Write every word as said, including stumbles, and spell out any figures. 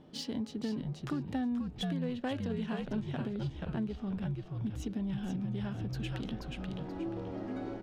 Schön, gut, dann spiele ich weiter die Harfe. Habe ich angefangen, mit sieben Jahren die Harfe zu spielen.